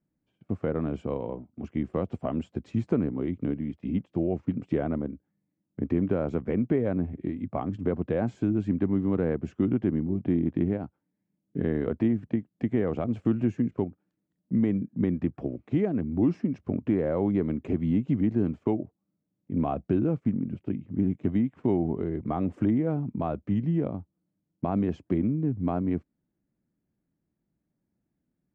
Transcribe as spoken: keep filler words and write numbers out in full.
forfatterne, så måske først og fremmest statisterne, må ikke nødvendigvis de helt store filmstjerner, men, men dem, der er altså vandbærende i branchen, være på deres side og sige, det må vi må da have beskyttet dem imod det, det her. Øh, og det, det, det kan jeg jo sagtens følge det synspunkt. Men, men det provokerende modsynspunkt, det er jo, jamen kan vi ikke i virkeligheden få en meget bedre filmindustri? Kan vi ikke få øh, mange flere, meget billigere, meget mere spændende, meget mere